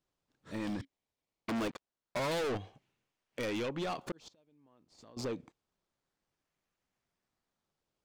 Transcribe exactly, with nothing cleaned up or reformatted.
And I'm like, oh, yeah, you'll be out for seven months. I was like,